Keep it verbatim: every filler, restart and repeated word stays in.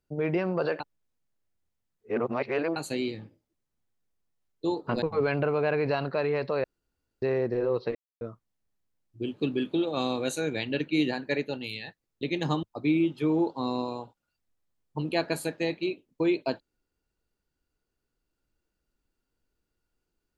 Medium budget hero अकेले। हाँ सही है। तो हाँ, कोई वेंडर वगैरह की जानकारी है तो दे दे दो, सही होगा। बिल्कुल बिल्कुल। अ, वैसे वेंडर की जानकारी तो नहीं है, लेकिन हम अभी जो अ, हम क्या कर सकते हैं कि कोई